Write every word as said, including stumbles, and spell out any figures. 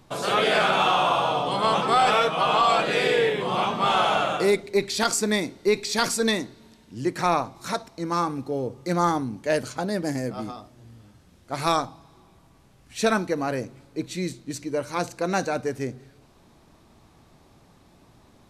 एक एक शख्स ने एक शख्स ने लिखा खत इमाम को, इमाम कैद खाने में है अभी। कहा शर्म के मारे एक चीज़ जिसकी दरख्वास्त करना चाहते थे,